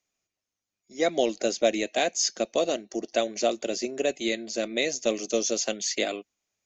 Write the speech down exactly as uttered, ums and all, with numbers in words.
Hi ha moltes varietats que poden portar uns altres ingredients a més dels dos essencials.